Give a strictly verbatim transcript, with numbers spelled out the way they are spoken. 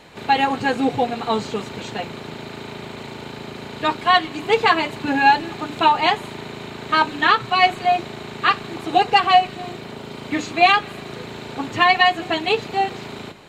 bei der Untersuchung im Ausschuss beschränkt. Doch gerade die Sicherheitsbehörden und V S haben nachweislich Akten zurückgehalten, geschwärzt und teilweise vernichtet